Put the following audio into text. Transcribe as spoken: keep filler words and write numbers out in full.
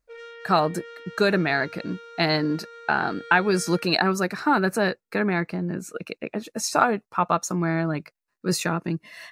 called Good American. And um, I was looking, I was like, huh, that's a Good American. Is like, I saw it pop up somewhere, like was shopping.